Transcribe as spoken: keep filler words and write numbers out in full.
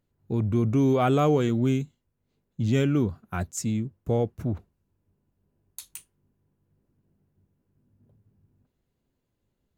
òdòdó aláwọ̀ ewé, yẹ́lò àti pọ́pù.